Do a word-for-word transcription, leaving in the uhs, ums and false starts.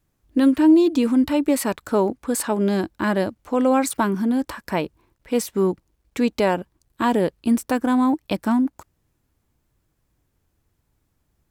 नोंथांनि दिहुनथाइ बेसादखौ फोसावनो आरो फल'वार्स बांहोनो थाखाय फेसबुक, टुइटार आरो इनस्टाग्रामाव एकाउन्ट खुलि।